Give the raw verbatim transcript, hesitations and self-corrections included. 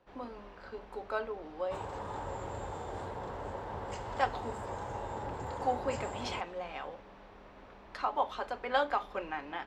มึงคือกูก็รู้เว้ยแต่กูกูคุยกับพี่แชมป์แล้วเขาบอกเขาจะไปเลิกกับคนนั้นน่ะ